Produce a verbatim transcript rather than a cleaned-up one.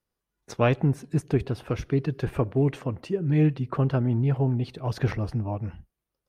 Zweitens ist durch das verspätete Verbot von Tiermehl die Kontaminierung nicht ausgeschlossen worden.